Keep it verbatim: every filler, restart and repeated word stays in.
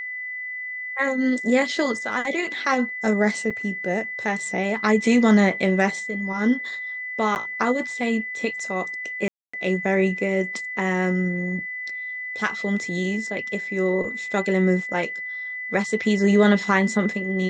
Um, yeah, sure. So I don't have a recipe book per se. I do want to invest in one, but I would say TikTok is a very good um platform to use. Like if you're struggling with like recipes or you want to find something new